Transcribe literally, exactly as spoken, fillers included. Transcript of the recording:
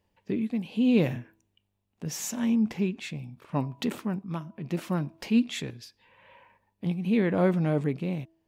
that you can hear the same teaching from different different teachers, and you can hear it over and over again.